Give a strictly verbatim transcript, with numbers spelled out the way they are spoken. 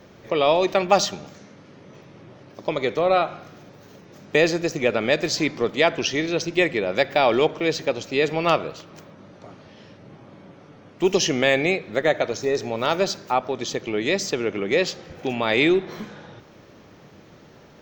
Το λαό ήταν βάσιμο. Ακόμα και τώρα παίζεται στην καταμέτρηση η πρωτιά του ΣΥΡΙΖΑ στην Κέρκυρα. Δέκα ολόκληρες εκατοστιαίες μονάδες. Τούτο σημαίνει δέκα εκατοστιαίες μονάδες από τις εκλογές, τις ευρωεκλογές του Μαΐου